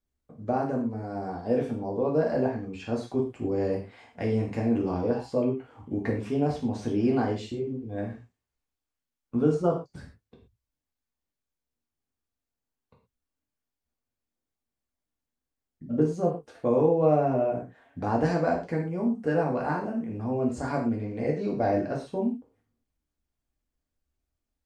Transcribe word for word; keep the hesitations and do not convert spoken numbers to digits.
بعد ما عرف الموضوع ده قال احنا مش هسكت وايا كان اللي هيحصل. وكان في ناس مصريين عايشين. بالظبط. بالظبط فهو بعدها بقى بكام يوم طلع واعلن ان هو انسحب من النادي وباع الاسهم.